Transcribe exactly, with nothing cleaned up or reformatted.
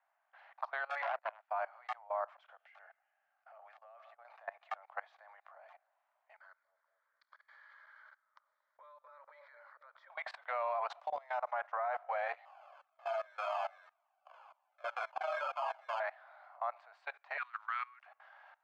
Clearly identify who you are from Scripture. Uh, we love you and thank you. In Christ's name we pray. Amen. Well, about a week, or about two weeks ago, I was pulling out of my driveway and uh, as I pulled up on my, onto Sid Taylor Road,